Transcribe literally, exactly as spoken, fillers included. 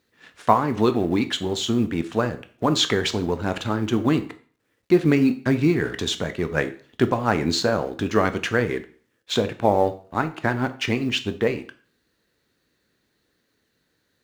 Five little weeks will soon be fled, one scarcely will have time to wink. Give me a year to speculate, to buy and sell, to drive a trade. Said Paul, I cannot change the date.